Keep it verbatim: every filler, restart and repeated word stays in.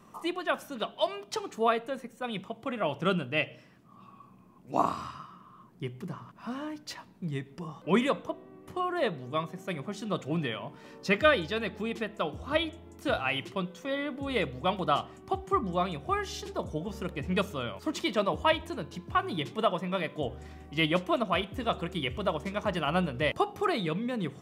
스티브 잡스가 엄청 좋아했던 색상이 퍼플이라고 들었는데 와 예쁘다. 아이 참 예뻐. 오히려 퍼플의 무광 색상이 훨씬 더 좋은데요. 제가 이전에 구입했던 화이트 아이폰 십이의 무광보다 퍼플 무광이 훨씬 더 고급스럽게 생겼어요. 솔직히 저는 화이트는 뒷판이 예쁘다고 생각했고 이제 옆은 화이트가 그렇게 예쁘다고 생각하진 않았는데 퍼플의 옆면이